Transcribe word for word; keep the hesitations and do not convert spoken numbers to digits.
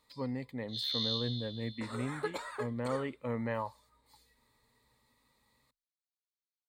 Possible nicknames for Melinda may be Mindy or Melly or Mel.